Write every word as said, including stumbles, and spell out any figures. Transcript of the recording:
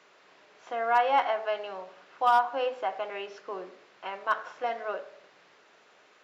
Seraya Avenue, Hua Hui Secondary School and Maksland Road.